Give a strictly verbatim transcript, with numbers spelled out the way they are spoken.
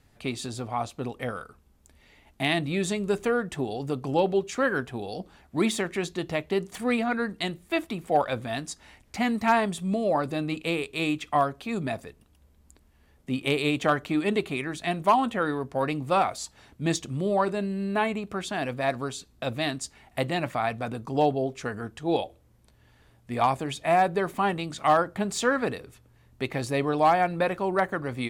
cases of hospital error. And using the third tool, the Global Trigger tool, researchers detected three hundred fifty-four events, ten times more than the A H R Q method. The A H R Q indicators and voluntary reporting thus missed more than ninety percent of adverse events identified by the Global Trigger tool. The authors add their findings are conservative because they rely on medical record review